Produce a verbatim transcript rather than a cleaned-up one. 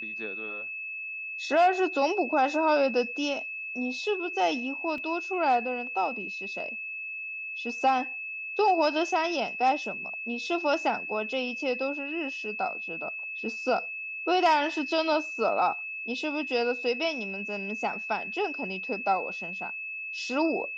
理解，对。十二是总捕快，是皓月的爹。你是不是在疑惑多出来的人到底是谁？十三，纵火者想掩盖什么？你是否想过这一切都是日食导致的？十四，魏大人是真的死了，你是不是觉得随便你们怎么想，反正肯定推不到我身上？十五，